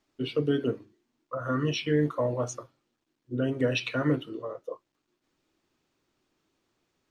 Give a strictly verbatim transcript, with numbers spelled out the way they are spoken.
بشو بدونی و همین شیرین کام هستم لنگش کمه تو دو نتا.